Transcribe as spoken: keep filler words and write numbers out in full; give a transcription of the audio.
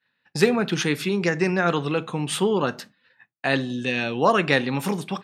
زي ما انتم شايفين قاعدين نعرض لكم صورة الورقة اللي مفروض توقع